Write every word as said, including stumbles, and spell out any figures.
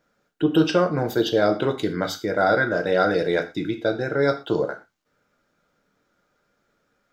Tutto ciò non fece altro che mascherare la reale reattività del reattore.